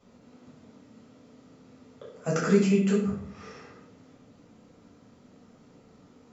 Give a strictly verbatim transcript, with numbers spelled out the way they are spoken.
Открыть ютуб.